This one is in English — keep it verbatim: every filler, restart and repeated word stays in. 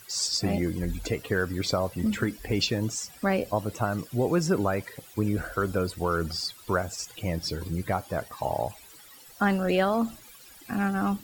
So right. you, you know, you take care of yourself, you mm-hmm. treat patients right. all the time. What was it like when you heard those words, breast cancer, when you got that call? Unreal. I don't know.